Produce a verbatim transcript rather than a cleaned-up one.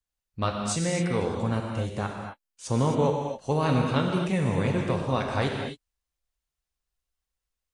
マッチメイクを行っていた。その後、ホアの管理権を得るとホア開